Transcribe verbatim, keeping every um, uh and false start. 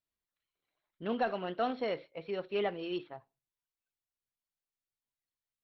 Nunca como entonces he sido fiel a mi divisa.